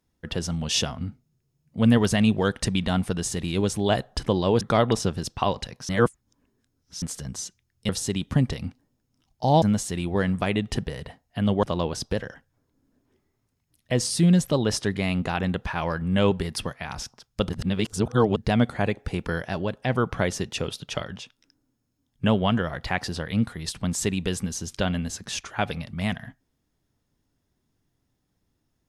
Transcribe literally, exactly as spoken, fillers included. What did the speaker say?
favoritism was shown. When there was any work to be done for the city, it was let to the lowest, regardless of his politics. For instance, in city printing, all in the city were invited to bid, and the work the lowest bidder. As soon as the Lister gang got into power, no bids were asked, but the Zucker would democratic paper at whatever price it chose to charge. No wonder our taxes are increased when city business is done in this extravagant manner.